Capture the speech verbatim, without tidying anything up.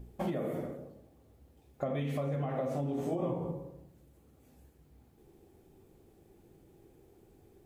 Aqui, ó. Acabei de fazer a marcação do furo.